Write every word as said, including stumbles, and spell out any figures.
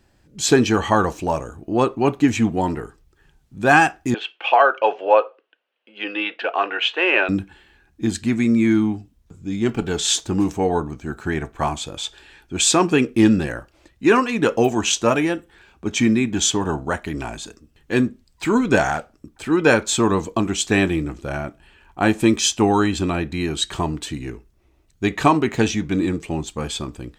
sends your heart aflutter? What what gives you wonder? That is part of what you need to understand is giving you the impetus to move forward with your creative process. There's something in there. You don't need to overstudy it, but you need to sort of recognize it. And through that, through that sort of understanding of that, I think stories and ideas come to you. They come because you've been influenced by something.